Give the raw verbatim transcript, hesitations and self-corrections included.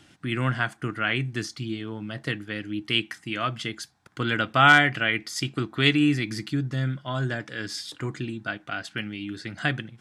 we don't have to write this D A O method where we take the objects, pull it apart, write S Q L queries, execute them. All that is totally bypassed when we're using Hibernate.